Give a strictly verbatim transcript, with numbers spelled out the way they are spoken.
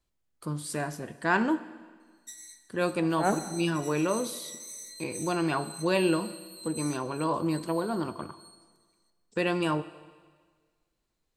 O sea, cercano. Creo que no, porque ¿Ah? mis abuelos, eh, bueno, mi abuelo, porque mi abuelo, mi otro abuelo no lo conozco, pero mi abuelo